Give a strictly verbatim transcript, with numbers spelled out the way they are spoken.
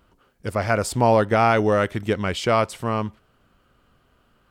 if I had a smaller guy where I could get my shots from.